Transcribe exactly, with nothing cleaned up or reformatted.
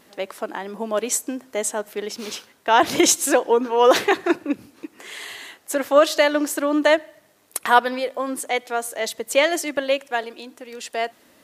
weg von einem Humoristen, deshalb fühle ich mich gar nicht so unwohl. Zur Vorstellungsrunde haben wir uns etwas Spezielles überlegt, weil im Interview später